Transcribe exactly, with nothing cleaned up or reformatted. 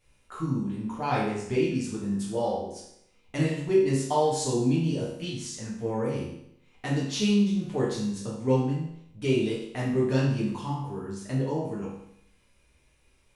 cooed and cried as babies within its walls, and it witnessed also many a feast and foray, and the changing fortunes of Roman, Gallic, and Burgundian conquerors and overlords.